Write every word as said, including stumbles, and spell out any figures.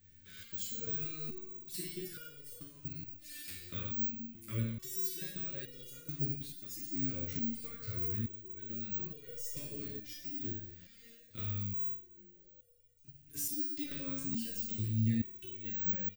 Das ähm, sehe ich jetzt gerade nicht. Hm. Ähm, aber das ist vielleicht nochmal der interessante Punkt, was ich mir auch schon gefragt habe. Wenn, wenn du einen Hamburger S V heute Spiele ähm, ist so dermaßen nicht, also dominieren, dominieren haben wir